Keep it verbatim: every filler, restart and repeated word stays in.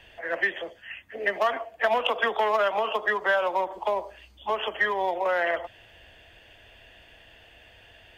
Hai capito? È molto più, è molto più bello, molto più... Eh,